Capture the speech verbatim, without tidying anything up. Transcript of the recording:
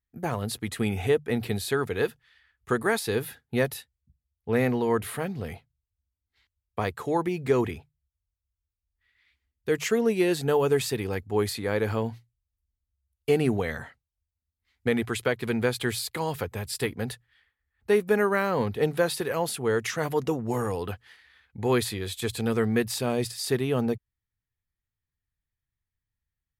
balance between hip and conservative, progressive, yet landlord-friendly. By Corby Godey. There truly is no other city like Boise, Idaho. Anywhere. Many prospective investors scoff at that statement. They've been around, invested elsewhere, traveled the world. Boise is just another mid-sized city on the